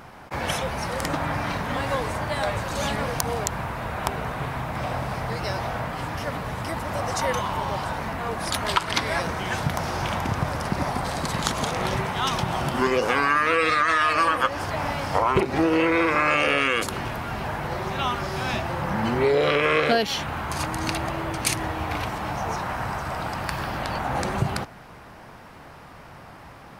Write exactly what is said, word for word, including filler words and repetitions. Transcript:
Push.